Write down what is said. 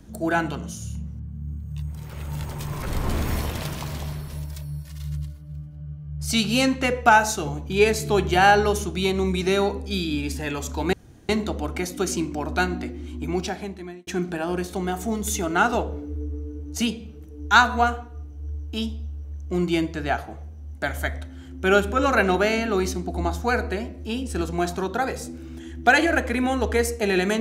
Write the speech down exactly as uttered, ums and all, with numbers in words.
curándonos. Siguiente paso, y esto ya lo subí en un video y se los comento porque esto es importante y mucha gente me ha dicho: emperador, esto me ha funcionado. Sí, agua y un diente de ajo, perfecto. Pero después lo renové, lo hice un poco más fuerte y se los muestro otra vez. Para ello requerimos lo que es el elemento